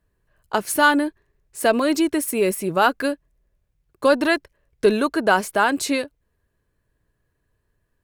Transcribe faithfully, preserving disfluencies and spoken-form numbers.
افسانہٕ، سمٲجی تہٕ سیٲسی واقعہٕ، قۄدرت تہٕ لوٗکہٕ داستان چھِ۔